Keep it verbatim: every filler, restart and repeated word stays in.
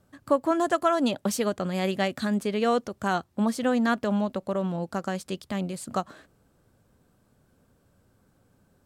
こうこんなところにお仕事のやりがい感じるよとか面白いなって思うところもお伺いしていきたいんですが。